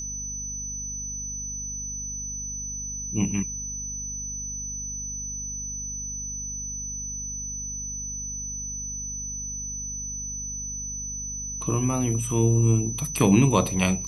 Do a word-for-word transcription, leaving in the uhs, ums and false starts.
응, 응. 그럴 만한 요소는 딱히 없는 것 같아. 그냥